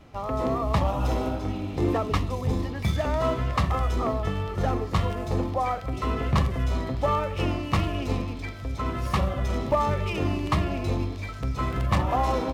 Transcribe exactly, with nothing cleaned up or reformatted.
Uh, Sammy's going to the sound. Uh-uh. Sammy's going to the party. Party. Party.